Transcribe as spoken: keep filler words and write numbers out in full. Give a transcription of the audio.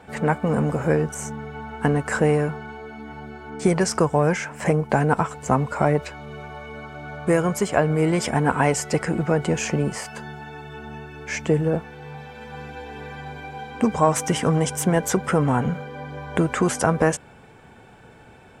Knacken im Gehölz, eine Krähe. Jedes Geräusch fängt deine Achtsamkeit, während sich allmählich eine Eisdecke über dir schließt. Stille. Du brauchst dich um nichts mehr zu kümmern. Du tust am besten